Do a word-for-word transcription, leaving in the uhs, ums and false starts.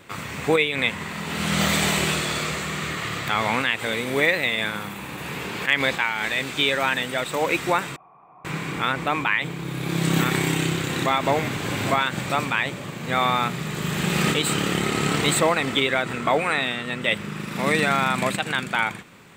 Phú Yên này. Rồi, còn cái này Thừa Thiên Huế thì hai mươi tờ để em chia ra này do số ít quá. Đó, tám bảy ba bốn ba tám bảy do ít, ít số này em chia ra thành bốn này nhanh vậy. Mỗi mỗi sách năm tờ.